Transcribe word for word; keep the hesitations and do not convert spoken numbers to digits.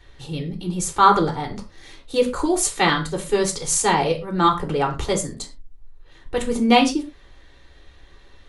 him in his fatherland, he of course found the first essay remarkably unpleasant. But with native